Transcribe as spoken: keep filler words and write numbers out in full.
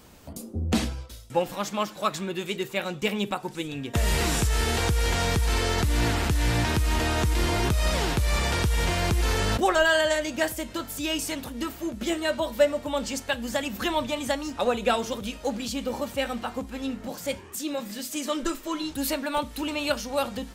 Bon, franchement, je crois que je me devais de faire un dernier pack opening. Oh là là là là les gars, cette O T C A c'est un truc de fou. Bienvenue à bord, vingt aux commandes, j'espère que vous allez vraiment bien les amis. Ah ouais les gars, aujourd'hui obligé de refaire un pack opening pour cette team of the season de folie. Tout simplement tous les meilleurs joueurs de